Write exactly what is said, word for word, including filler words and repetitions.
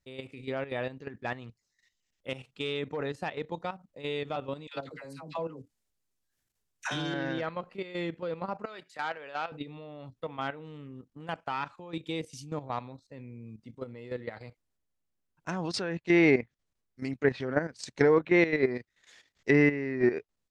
eh, que quiero agregar dentro del planning. Es que por esa época eh, Bad Bunny va a tocar en Sao Paulo. Y digamos que podemos aprovechar, ¿verdad? Digamos, tomar un, un atajo y que sí, sí nos vamos en tipo de medio del viaje. Ah, vos sabés que me impresiona. Creo que eh,